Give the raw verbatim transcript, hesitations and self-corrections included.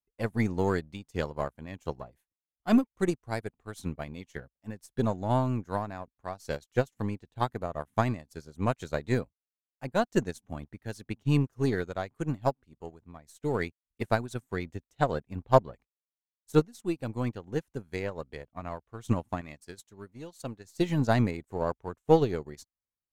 every lurid detail of our financial life. I'm a pretty private person by nature, and it's been a long, drawn-out process just for me to talk about our finances as much as I do. I got to this point because it became clear that I couldn't help people with my story if I was afraid to tell it in public. So this week I'm going to lift the veil a bit on our personal finances to reveal some decisions I made for our portfolio recently.